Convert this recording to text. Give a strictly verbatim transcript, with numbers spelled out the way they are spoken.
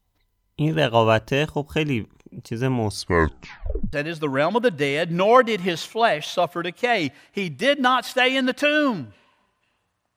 این رقابته خب خیلی چیز مثبت. That is the realm of the dead, nor did his flesh suffer decay. He did not stay in the tomb.